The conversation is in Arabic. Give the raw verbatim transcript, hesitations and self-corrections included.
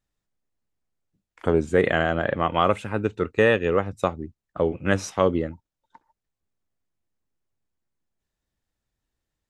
طب ازاي؟ انا انا ما ما اعرفش حد في تركيا غير واحد صاحبي او ناس اصحابي يعني.